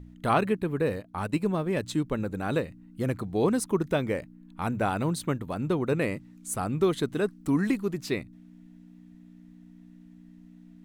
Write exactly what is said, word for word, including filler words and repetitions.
டார்கெட்ட விட அதிகமாவே அச்சீவ் பண்ணதுனால எனக்கு போனஸ் குடுத்தாங்க, அந்த அனௌன்ஸ்மென்ட் வந்த உடனே சந்தோஷத்துல துள்ளி குதிச்சேன்.